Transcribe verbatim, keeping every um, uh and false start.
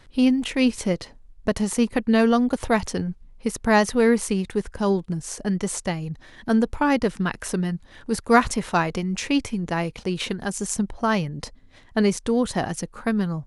He entreated, but as he could no longer threaten, his prayers were received with coldness and disdain, and the pride of Maximin was gratified in treating Diocletian as a suppliant, and his daughter as a criminal.